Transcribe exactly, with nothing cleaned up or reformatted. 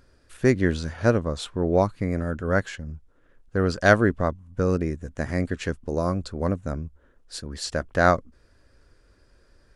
Figures ahead of us were walking in our direction. There was every probability that the handkerchief belonged to one of them, so we stepped out.